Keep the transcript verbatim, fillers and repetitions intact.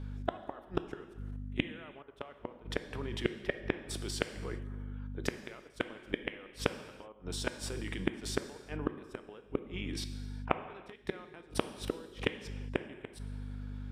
Not far from the truth. Here I want to talk about the ten twenty-two takedown specifically. The takedown is similar to the A R seven above in the sense that you can disassemble and reassemble it with ease. However, the takedown has its own storage case that you can